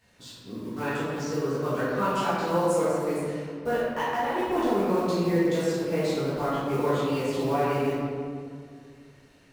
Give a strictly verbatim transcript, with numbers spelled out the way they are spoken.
right? Or he's still under contract and all sorts of things. But at any point are we going to hear the justification on the part of the R T E as to why they didn't